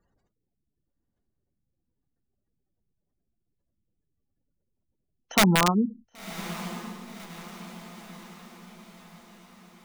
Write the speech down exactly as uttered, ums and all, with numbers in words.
Tamam.